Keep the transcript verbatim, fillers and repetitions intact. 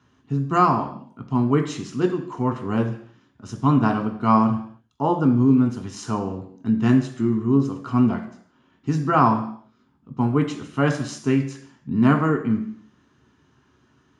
His brow, upon which his little court read, as upon that of a god, all the movements of his soul, and thence drew rules of conduct, his brow, upon which affairs of state never